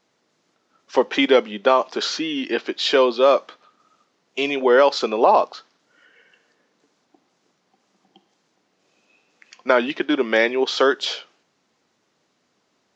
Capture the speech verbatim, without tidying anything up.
for P W Dump to see if it shows up anywhere else in the logs. Now you could do the manual search